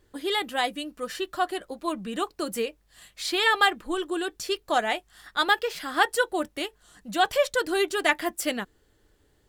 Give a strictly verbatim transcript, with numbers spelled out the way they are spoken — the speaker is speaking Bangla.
মহিলা ড্রাইভিং প্রশিক্ষকের ওপর বিরক্ত যে সে আমার ভুলগুলো ঠিক করায় আমাকে সাহায্য করতে যথেষ্ট ধৈর্য দেখাচ্ছে না।